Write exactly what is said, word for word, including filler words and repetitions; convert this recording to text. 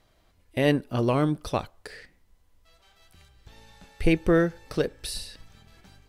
An alarm clock. Paper clips.